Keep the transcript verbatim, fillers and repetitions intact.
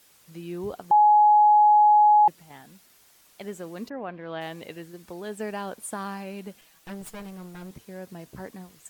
view of Japan. It is a winter wonderland. It is a blizzard outside. I'm spending a month here with my partner. It was